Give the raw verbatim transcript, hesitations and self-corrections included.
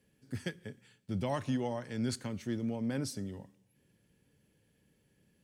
The darker you are in this country, the more menacing you are.